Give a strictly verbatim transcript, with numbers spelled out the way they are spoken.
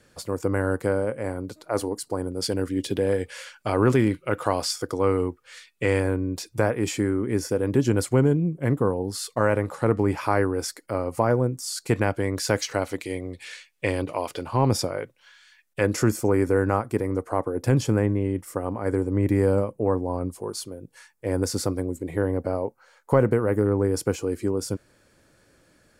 North America, and as we'll explain in this interview today, uh, really across the globe. And that issue is that Indigenous women and girls are at incredibly high risk of violence, kidnapping, sex trafficking, and often homicide. And truthfully, they're not getting the proper attention they need from either the media or law enforcement. And this is something we've been hearing about quite a bit regularly, especially if you listen